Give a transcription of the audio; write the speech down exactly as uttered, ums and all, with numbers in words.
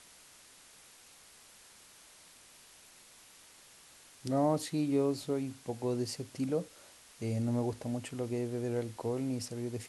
No, sí, yo soy poco de ese estilo. Eh, no me gusta mucho lo que es beber alcohol ni salir de